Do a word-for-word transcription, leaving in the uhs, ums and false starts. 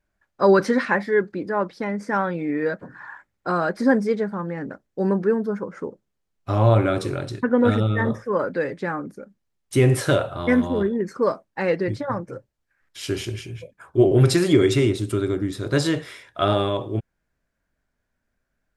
呃，我其实还是比较偏向于呃计算机这方面的，我们不用做手术，哦，了解了解，它更多是监呃，测，对，这样子，监测监测哦，预测，哎，对，这样子。是是是是，我我们其实有一些也是做这个绿色，但是呃，我